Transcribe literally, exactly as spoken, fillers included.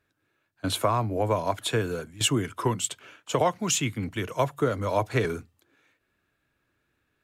Hans far og mor var optaget af visuel kunst, så rockmusikken blev et opgør med ophavet.